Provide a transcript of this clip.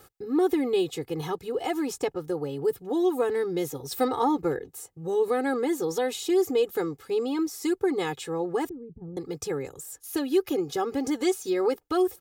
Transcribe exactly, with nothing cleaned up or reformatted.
Mother Nature can help you every step of the way with Wool Runner Mizzles from Allbirds. Wool Runner Mizzles are shoes made from premium, supernatural, weather-repellent materials. So you can jump into this year with both